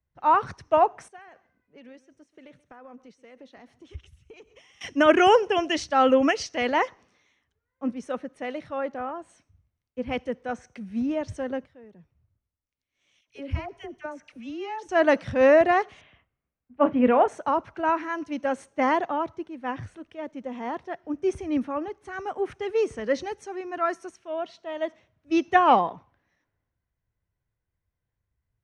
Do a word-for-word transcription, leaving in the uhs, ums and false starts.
Acht Boxen, ihr wisst das vielleicht, das Bauamt war sehr beschäftigt, noch rund um den Stall herumstellen. Und wieso erzähle ich euch das? Ihr hättet das Gewirr hören sollen. Ihr hättet das Gewirr hören, wo die Rosse abgelassen haben, wie das derartige Wechsel gibt in den Herden. Und die sind im Fall nicht zusammen auf der Wiese. Das ist nicht so, wie wir uns das vorstellen, wie da.